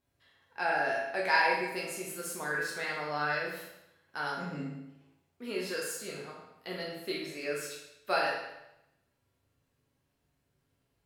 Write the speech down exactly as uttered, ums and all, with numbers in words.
Uh, a guy who thinks he's the smartest man alive. Um, Mhm. he's just, you know, an enthusiast, but